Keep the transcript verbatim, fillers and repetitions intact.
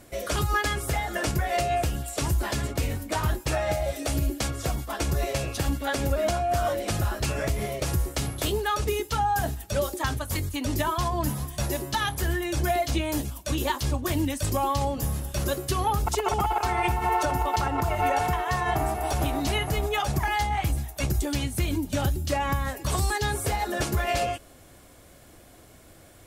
Come on and celebrate. Jump and give God praise. Jump and wait. Jump and wait. Kingdom people, no time for sitting down. The battle is raging. We have to win this round. But don't you worry. Jump up and wave your hands. He lives in your praise. Victory is in your dance. Come on and celebrate.